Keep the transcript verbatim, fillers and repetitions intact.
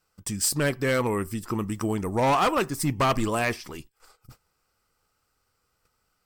to SmackDown or if he's going to be going to Raw. I would like to see Bobby Lashley